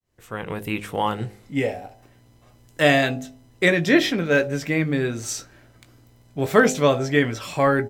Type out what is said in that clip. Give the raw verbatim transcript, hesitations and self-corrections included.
different with each one. Yeah. And in addition to that, this game is... Well, first of all, this game is hard